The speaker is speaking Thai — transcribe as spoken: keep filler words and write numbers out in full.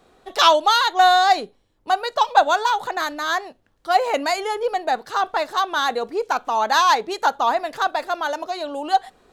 เก่ามากเลยมันไม่ต้องแบบว่าเล่าขนาดนั้นเคยเห็นไหมเรื่องที่มันแบบข้ามไปข้ามมาเดี๋ยวพี่ตัดต่อได้พี่ตัดต่อให้มันข้ามไปข้ามมาแล้วมันก็ยังรู้เรื่อง